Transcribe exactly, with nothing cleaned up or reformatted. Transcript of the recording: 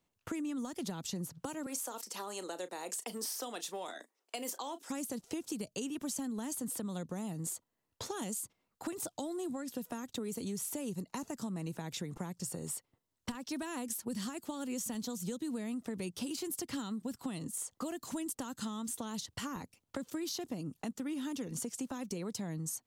premium luggage options, buttery soft Italian leather bags, and so much more. And is all priced at fifty to eighty percent less than similar brands. Plus, Quince only works with factories that use safe and ethical manufacturing practices. Pack your bags with high-quality essentials you'll be wearing for vacations to come with Quince. Go to quince.com slash pack for free shipping and three hundred sixty-five day returns.